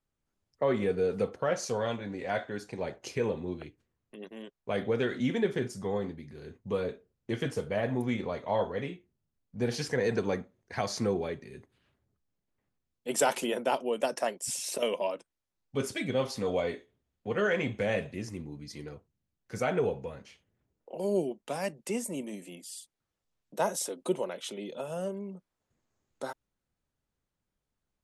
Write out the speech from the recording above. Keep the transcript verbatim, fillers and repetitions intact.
Oh yeah, the the press surrounding the actors can like kill a movie. Hmm. Like whether even if it's going to be good, but if it's a bad movie like already, then it's just gonna end up like how Snow White did. Exactly, and that would that tanked so hard. But speaking of Snow White, what are any bad Disney movies you know? Because I know a bunch. Oh, bad Disney movies. That's a good one, actually. Um,